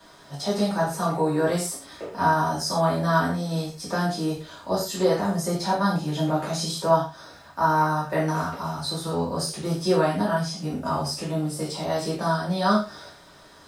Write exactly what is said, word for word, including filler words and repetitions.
최근 가상고 요리스 아 소이나 아니 지단기 오스트레일리아 담세 차방기 좀 가시시도 아 베나 아 소소 오스트레일리아 기와이나 랑시 오스트레일리아 미세 차야지다 아니야